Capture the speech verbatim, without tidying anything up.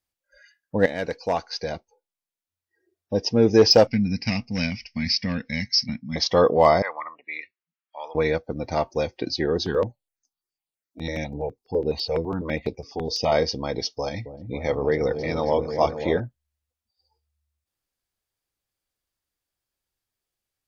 We're going to add a clock step. Let's move this up into the top left, my start X and my start Y. I want them to be all the way up in the top left at zero, zero. And we'll pull this over and make it the full size of my display. We have a regular analog clock here.